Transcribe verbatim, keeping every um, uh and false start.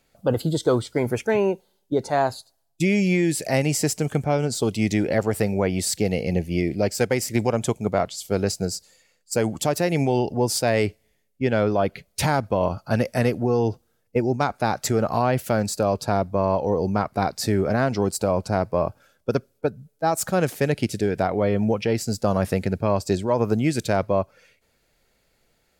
But if you just go screen for screen, you test. Do you use any system components, or do you do everything where you skin it in a view? Like, so basically what I'm talking about, just for listeners, so Titanium will will say, you know, like tab bar, and it, and it will it will map that to an iPhone style tab bar, or it will map that to an Android style tab bar. But the, but that's kind of finicky to do it that way. And what Jason's done, I think, in the past is rather than use a tab bar,